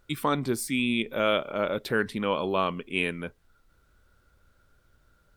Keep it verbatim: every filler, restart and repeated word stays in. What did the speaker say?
be fun to see uh, a Tarantino alum in